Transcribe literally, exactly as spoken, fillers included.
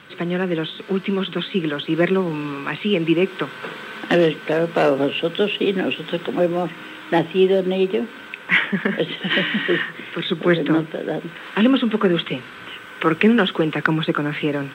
española de los últimos dos siglos y verlo um, así, en directo. A ver, claro, para vosotros sí, nosotros como hemos nacido en ello. Por supuesto. Hablemos un poco de usted. ¿Por qué no nos cuenta cómo se conocieron?